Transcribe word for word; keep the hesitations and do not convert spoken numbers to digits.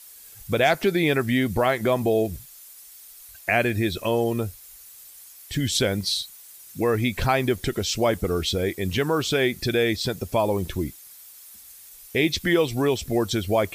But after the interview, Bryant Gumbel added his own two cents where he kind of took a swipe at Irsay. And Jim Irsay today sent the following tweet. H B O's Real Sports is why